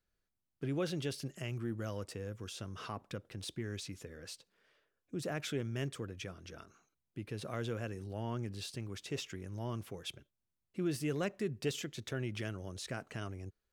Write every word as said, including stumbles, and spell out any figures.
But he wasn't just an angry relative or some hopped-up conspiracy theorist. He was actually a mentor to John John, because Arzo had a long and distinguished history in law enforcement. He was the elected District Attorney General in Scott County, and